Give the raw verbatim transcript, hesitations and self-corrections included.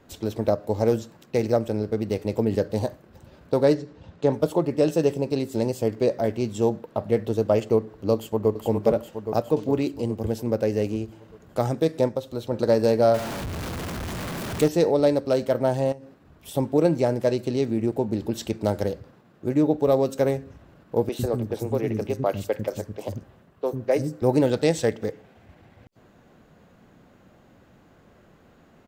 Placement आपको हर रोज़ Telegram channel पे भी देखने को मिल जाते हैं। तो गाइज कैंपस को डिटेल से देखने के लिए चलेंगे साइट पे आई टी जॉब अपडेट दो हज़ार बाईस dot blog spot dot com पर आपको पूरी इन्फॉर्मेशन बताई जाएगी, कहाँ पे कैंपस प्लेसमेंट लगाया जाएगा, कैसे ऑनलाइन अप्लाई करना है। संपूर्ण जानकारी के लिए वीडियो को बिल्कुल स्किप ना करें, वीडियो को पूरा वॉच करें, ऑफिशियल नोटिफिकेशन को रीड करके पार्टिसिपेट कर सकते हैं। तो गाइज लॉगिन हो जाते हैं साइट पे।